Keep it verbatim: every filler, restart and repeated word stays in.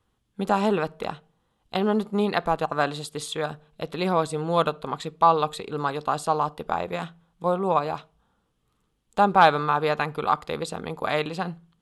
Mitä helvettiä? En mä nyt niin epäterveellisesti syö, että lihoisin muodottomaksi palloksi ilman jotain salaattipäiviä. Voi luoja. Tämän päivän mä vietän kyllä aktiivisemmin kuin eilisen.